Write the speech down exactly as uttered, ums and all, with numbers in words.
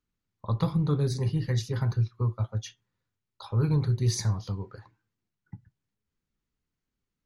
Одоохондоо найз нь хийх ажлынхаа төлөвлөгөөг гаргаж, товыг нь төдийлж сайн болоогүй байна.